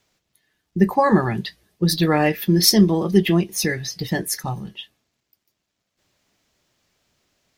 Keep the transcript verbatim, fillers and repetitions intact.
The cormorant was derived from the symbol of the Joint Service Defence College.